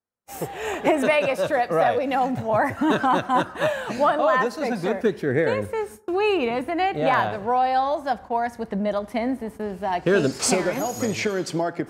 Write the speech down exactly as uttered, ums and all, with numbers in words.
His Vegas trips right. that we know him for. One oh, last this is picture. a good picture here. This is sweet, isn't it? Yeah, yeah the Royals, of course, with the Middletons. This is uh, Kate the, So the health insurance market